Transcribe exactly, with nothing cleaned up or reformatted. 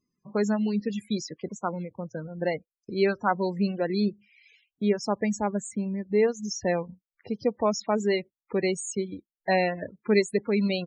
uma coisa muito difícil que eles estavam me contando, André. E eu estava ouvindo ali e eu só pensava assim, meu Deus do céu, o que, que eu posso fazer por esse, é, por esse depoimento